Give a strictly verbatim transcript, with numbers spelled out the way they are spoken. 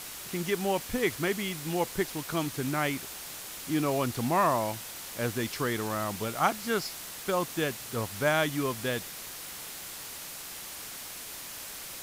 can get more picks. Maybe more picks will come tonight, you know, and tomorrow as they trade around. But I just felt that the value of that